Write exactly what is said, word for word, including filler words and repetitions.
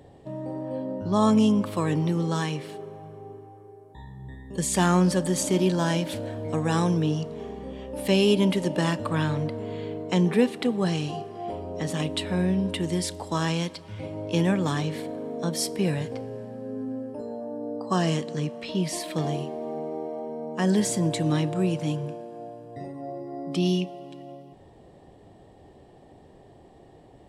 longing for a new life. The sounds of the city life around me fade into the background and drift away as I turn to this quiet inner life of spirit. Quietly, peacefully, I listen to my breathing, deep